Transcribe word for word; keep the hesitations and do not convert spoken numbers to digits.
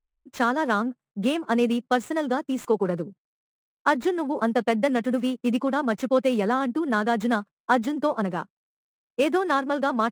చాలా wrong. Game అనేది పర్సనల్‌గా తీసుకోకూడదు. అర్జున్ నువ్వు అంత పెద్ద నటుడివి ఇది కూడా మర్చిపోతే ఎలా అంటూ నాగార్జున అర్జున్‌తో అనగా ఏదో నార్మల్‌గా మాట్లాడారు.